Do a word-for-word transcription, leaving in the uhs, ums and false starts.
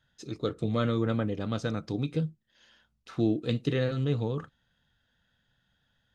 el cuerpo humano de una manera más anatómica, tú entrenas mejor